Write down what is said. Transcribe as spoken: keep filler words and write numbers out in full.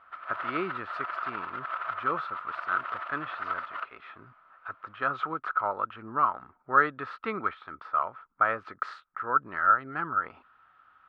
At the age of sixteen, Joseph was sent to finish his education at the Jesuits' College in Rome, where he distinguished himself by his extraordinary memory.